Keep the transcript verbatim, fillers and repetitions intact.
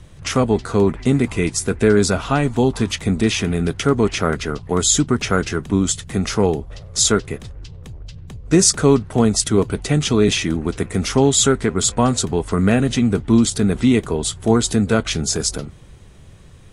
trouble code indicates that there is a high voltage condition in the turbocharger or supercharger boost control circuit. This code points to a potential issue with the control circuit responsible for managing the boost in the vehicle's forced induction system.